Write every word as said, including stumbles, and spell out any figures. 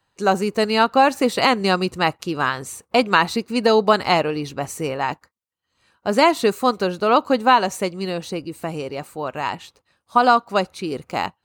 lazítani akarsz, és enni, amit megkívánsz. Egy másik videóban erről is beszélek. Az első fontos dolog, hogy válasz egy minőségi fehérjeforrást. Halak vagy csirke.